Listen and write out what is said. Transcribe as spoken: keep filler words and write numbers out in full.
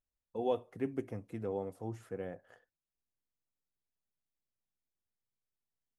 هو الكريب كان كده، هو ما فيهوش فراخ.